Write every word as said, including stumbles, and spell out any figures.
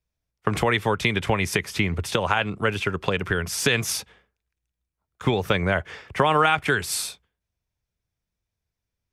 from twenty fourteen to twenty sixteen, but still hadn't registered a plate appearance since. Cool thing there. Toronto Raptors